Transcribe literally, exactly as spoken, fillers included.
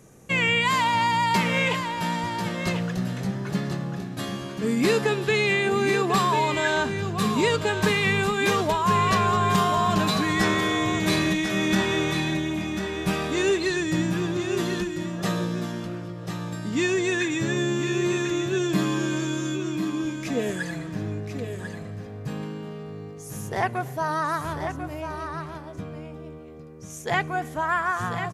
You can be who you wanna, you can be who you wanna be. You, you, you, you, you, you can, can. Sacrifice, sacrifice me, sacrifice.